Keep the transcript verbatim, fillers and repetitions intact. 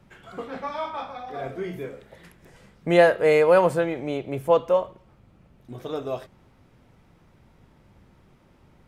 Gratuito. Mira, eh, voy a mostrar mi, mi, mi foto. Mostrar el tatuaje.